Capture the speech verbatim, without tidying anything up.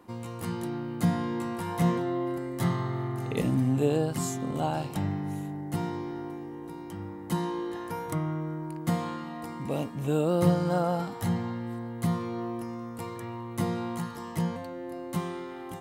in this life, but the love